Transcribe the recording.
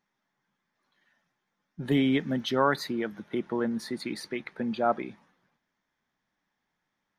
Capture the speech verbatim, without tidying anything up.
The majority of the people in the city speak Punjabi.